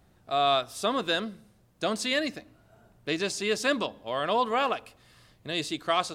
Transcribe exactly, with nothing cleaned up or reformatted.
Uh, some of them don't see anything. They just see a symbol or an old relic. You know, you see crosses